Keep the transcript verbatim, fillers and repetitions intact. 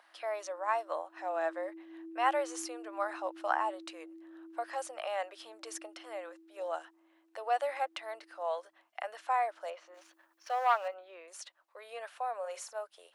Carrie's arrival, however, matters assumed a more hopeful attitude, for Cousin Anne became discontented with Beulah. The weather had turned cold, and the fireplaces, so long unused, were uniformly smoky.